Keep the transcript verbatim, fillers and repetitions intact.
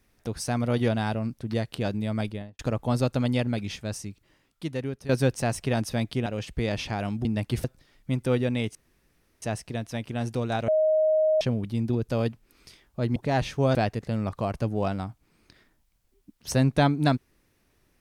számára, hogy olyan áron tudják kiadni a megjelenéskor a konzolt, amennyire meg is veszik. Kiderült, hogy az ötszázkilencvenkilenc dolláros pé es három mindenki fett, mint ahogy a négyszázkilencvenkilenc dolláros sem úgy indult, hogy, hogy munkás volt, feltétlenül akarta volna. Szerintem nem